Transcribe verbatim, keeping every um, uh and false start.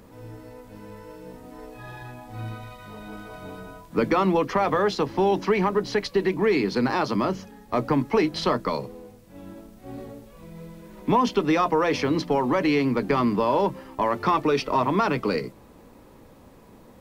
The gun will traverse a full three hundred sixty degrees in azimuth, a complete circle. Most of the operations for readying the gun, though, are accomplished automatically.